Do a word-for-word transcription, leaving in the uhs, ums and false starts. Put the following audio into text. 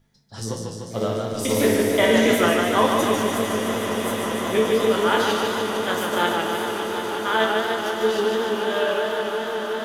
Ach so, oder Ich so finde es ehrlich gesagt auch wirklich überraschend, dass da